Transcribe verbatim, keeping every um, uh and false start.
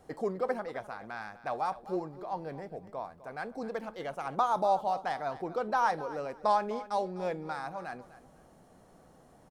คุณก็ไปทำเอกสารมาแต่ว่าคุณก็เอาเงินให้ผมก่อนจากนั้นคุณจะไปทำเอกสารบ้าบอคอแตกอะไรของคุณก็ได้หมดเลยตอนนี้เอาเงินมาเท่านั้น